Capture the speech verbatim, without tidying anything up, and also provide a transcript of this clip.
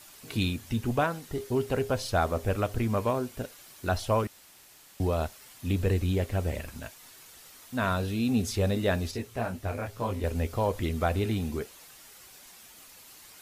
chi, titubante, oltrepassava per la prima volta la soglia della sua libreria caverna. Nasi inizia negli anni settanta a raccoglierne copie in varie lingue.